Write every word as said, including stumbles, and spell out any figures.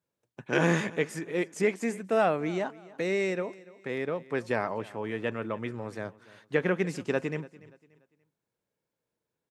Ex- eh, sí existe todavía, pero, pero, pues ya, oye, obvio, ya no es lo mismo. O sea, yo creo que ni siquiera tienen